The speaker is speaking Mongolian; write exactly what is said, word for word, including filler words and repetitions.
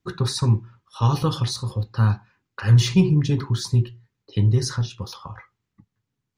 тусам хоолой хорсгох утаа гамшигын хэмжээнд хүрснийг тэндээс харж болохоор.